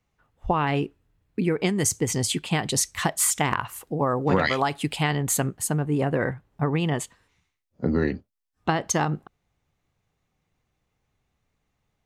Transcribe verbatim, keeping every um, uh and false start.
why you're in this business. You can't just cut staff or whatever, right. like you can in some, some of the other arenas. Agreed. But um,